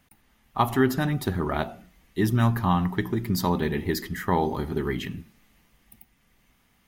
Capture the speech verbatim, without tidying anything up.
After returning to Herat, Ismail Khan quickly consolidated his control over the region.